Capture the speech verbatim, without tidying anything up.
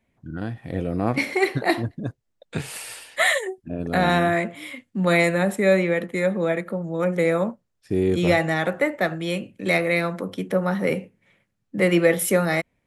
¿no es? El honor. El honor. Ay, bueno, ha sido divertido jugar con vos, Leo. Sí, Y pa- ganarte también le agrega un poquito más de, de diversión a